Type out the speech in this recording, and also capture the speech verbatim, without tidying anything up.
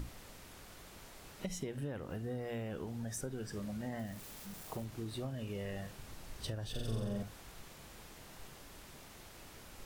Eh sì, è vero, ed è un messaggio che secondo me, conclusione che ci ha lasciato